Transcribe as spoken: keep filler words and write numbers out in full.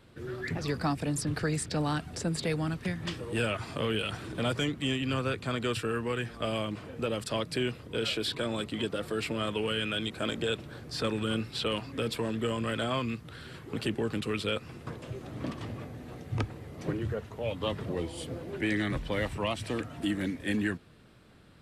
Has your confidence increased a lot since day one up here? Yeah, oh yeah. And I think, you know, that kind of goes for everybody um, that I've talked to. It's just kind of like you get that first one out of the way and then you kind of get settled in. So that's where I'm going right now, and I'm going to keep working towards that. When you got called up, was being on the playoff roster even in your